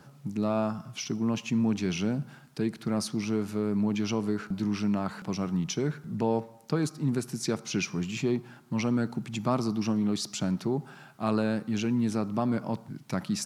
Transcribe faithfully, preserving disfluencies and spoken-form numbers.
dla w szczególności młodzieży, tej, która służy w młodzieżowych drużynach pożarniczych, bo to jest inwestycja w przyszłość. Dzisiaj możemy kupić bardzo dużą ilość sprzętu, ale jeżeli nie zadbamy o taki